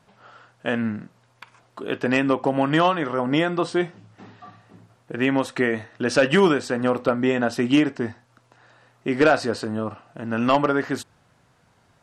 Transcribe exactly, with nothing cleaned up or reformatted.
en, teniendo comunión y reuniéndose. Pedimos que les ayudes, Señor, también a seguirte. Y gracias, Señor, en el nombre de Jesús.